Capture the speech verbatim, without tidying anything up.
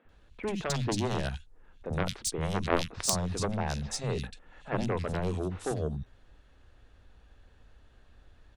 Three times a year, the nuts being about the size of a man's head and of an oval form.